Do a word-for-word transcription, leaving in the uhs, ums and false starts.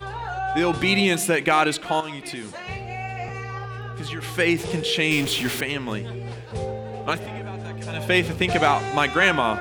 The obedience that God is calling you to. Because your faith can change your family. When I think about that kind of faith, I think about my grandma.